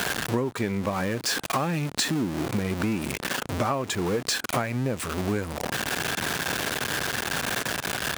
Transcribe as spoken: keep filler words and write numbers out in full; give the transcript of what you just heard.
broken by it, I too may be. Bow to it, I never will.